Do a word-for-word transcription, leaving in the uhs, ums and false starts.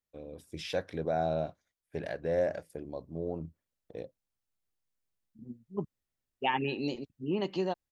آه، في الشكل بقى، في الأداء، في المضمون. آه، بالظبط. يعني ن- خلينا كده